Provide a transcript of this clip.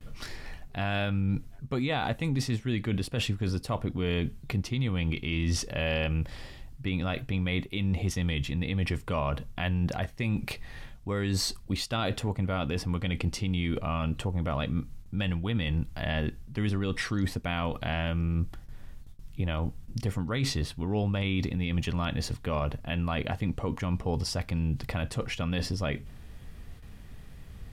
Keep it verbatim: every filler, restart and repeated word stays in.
Um, but yeah, I think this is really good, especially because the topic we're continuing is um, being like being made in his image, in the image of God. And I think whereas we started talking about this and we're going to continue on talking about like men and women, uh, there is a real truth about um, you know, different races. We're all made in the image and likeness of God. And like I think Pope John Paul the Second kind of touched on this, is like